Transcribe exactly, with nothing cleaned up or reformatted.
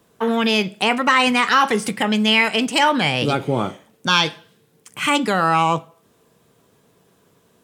I wanted everybody in that office to come in there and tell me. Like what? Like, hey, girl,